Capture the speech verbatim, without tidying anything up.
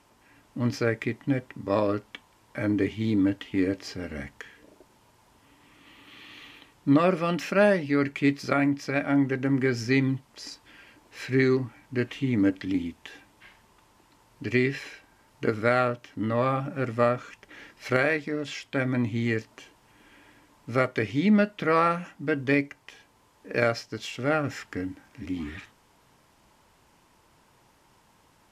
ons ek het net baat en de hiemet heertse rek. Nor van vrij jor kit zangt zij ander dem gesimt, fruw det hiemet lied. Drif de welt na erwacht, vrij jor stemmen hiert, wat de hiemet tra bedeckt, erst het zwelfken liert.